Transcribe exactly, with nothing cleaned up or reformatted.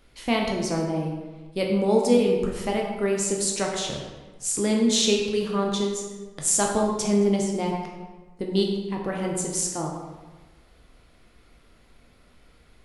Phantoms are they, yet molded in prophetic grace of structure, slim, shapely haunches, a supple, tendinous neck, the meek, apprehensive skull.